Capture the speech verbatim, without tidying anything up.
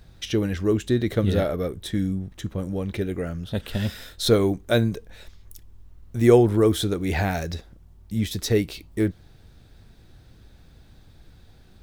When it's roasted, it comes yeah. out about two two point one kilograms. Okay. So, and the old roaster that we had used to take it.